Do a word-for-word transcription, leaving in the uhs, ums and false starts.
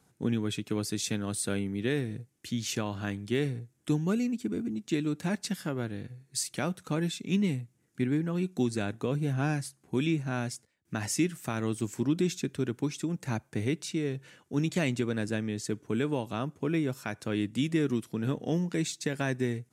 اونی باشه که واسه شناسایی میره، پیشاهنگه، دنبال اینی که ببینید جلوتر چه خبره. اسکاوت کارش اینه، بیر ببین آقا یه گذرگاهی هست، پلی هست، مسیر فراز و فرودش چطوره، پشت اون تپه چیه، اونی که اینجا به نظر میرسه پله واقعا پله یا خطای دیده، رودخونه عمقش چقدره.